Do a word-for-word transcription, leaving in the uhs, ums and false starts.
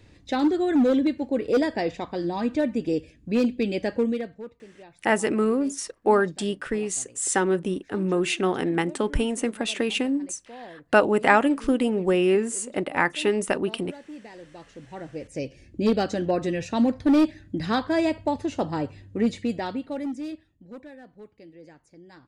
চান্দগড় মৌলভীপুকুর এলাকায় সকাল নয়টার দিকে বিএনপির নেতাকর্মীরা ভোট কেন্দ্রে আসতে as it moves or decrease some of the emotional and mental pains and frustrations, but without including ways and actions that we can ballot বাক্স ভরা হয়েছে। নির্বাচন বর্জনের সমর্থনে ঢাকায় এক পথসভায় রিজভী দাবি করেন যে ভোটাররা ভোট কেন্দ্রে যাচ্ছেন না।